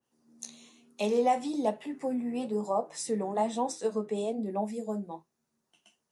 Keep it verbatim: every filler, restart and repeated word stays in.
Elle est la ville la plus polluée d'Europe selon l'Agence européenne de l'environnement.